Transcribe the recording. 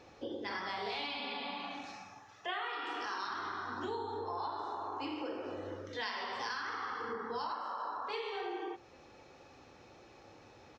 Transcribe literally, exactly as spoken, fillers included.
Nagaland. Tribes are group of people. Tribes are group of people.